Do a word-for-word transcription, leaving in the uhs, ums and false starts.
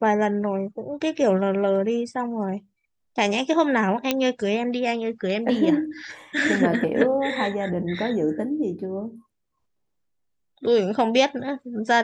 vài lần rồi cũng cái kiểu lờ lờ đi xong rồi. Chả nhẽ cái hôm nào anh ơi cưới em đi, anh ơi cưới em đi à? Nhưng mà kiểu hai gia đình có dự tính gì chưa? Tôi cũng không biết nữa. Gia